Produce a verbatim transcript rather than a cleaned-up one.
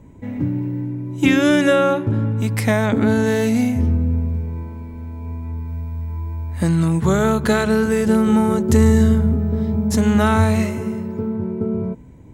You know you can't relate, and the world got a little more dim tonight.